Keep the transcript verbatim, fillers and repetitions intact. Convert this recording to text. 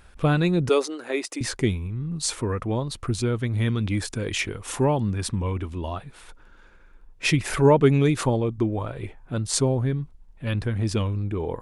planning a dozen hasty schemes for at once preserving him and Eustacia from this mode of life, she throbbingly followed the way and saw him enter his own door.